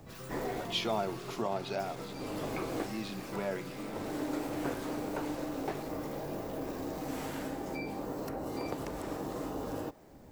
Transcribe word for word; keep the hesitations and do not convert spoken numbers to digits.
A child cries out. He isn't wearing it.